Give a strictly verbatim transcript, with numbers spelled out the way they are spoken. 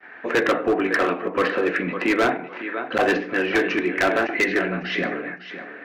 Feta pública la proposta definitiva, la destinació adjudicada és irrenunciable.